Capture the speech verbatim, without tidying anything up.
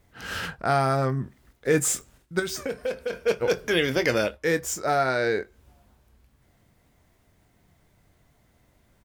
Um, it's there's. Didn't even think of that. It's uh.